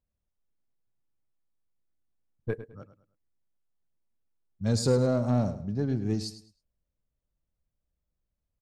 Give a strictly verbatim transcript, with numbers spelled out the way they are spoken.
E, Mesela ha, bir de bir ves-